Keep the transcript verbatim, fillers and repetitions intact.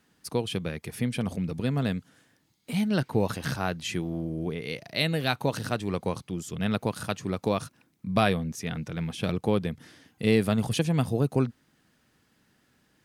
זכור שבהיקפים שאנחנו מדברים עליהם, אין לקוח אחד שהוא, אין רק לקוח אחד שהוא לקוח טוסון, אין לקוח אחד שהוא לקוח ביון, ציינת למשל קודם. ואני חושב שמאחורי כל